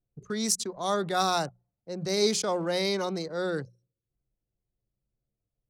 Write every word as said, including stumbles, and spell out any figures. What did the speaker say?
priests to our God, and they shall reign on the earth.